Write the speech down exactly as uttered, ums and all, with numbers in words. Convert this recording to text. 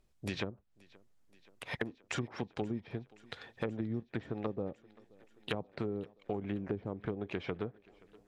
diyeceğim. Hem Türk futbolu için hem de yurt dışında da yaptığı o Lille'de şampiyonluk yaşadı.